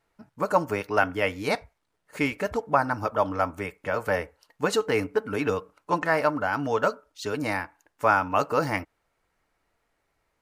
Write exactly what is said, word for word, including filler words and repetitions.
với công việc làm giày dép. Khi kết thúc ba năm hợp đồng làm việc trở về, với số tiền tích lũy được, con trai ông đã mua đất, sửa nhà và mở cửa hàng.